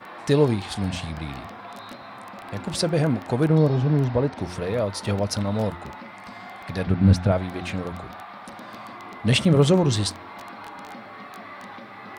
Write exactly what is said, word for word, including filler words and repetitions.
stylových slunčních brýlí. Jakub se během covidu rozhodnul zbalit kufry a odstěhovat se na Mallorku, kde dodnes tráví většinu roku. V dnešním rozhovoru si